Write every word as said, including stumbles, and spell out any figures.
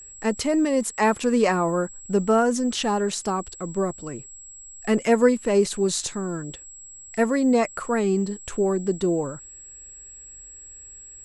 At ten minutes after the hour, the buzz and chatter stopped abruptly, and every face was turned, every neck craned toward the door.